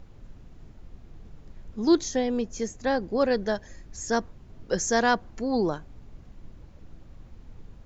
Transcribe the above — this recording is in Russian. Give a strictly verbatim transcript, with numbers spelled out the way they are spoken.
лучшая медсестра города сарапула